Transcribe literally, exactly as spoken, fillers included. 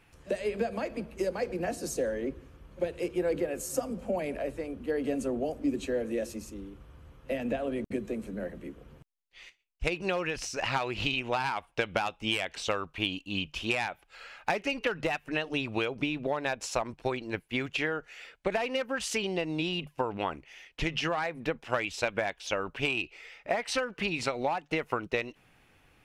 That, that might be it might be necessary, but it, you know, again, at some point, I think Gary Gensler won't be the chair of the S E C, and that will be a good thing for the American people. Take notice how he laughed about the X R P E T F. I think there definitely will be one at some point in the future, but I never seen the need for one to drive the price of X R P. X R P is a lot different than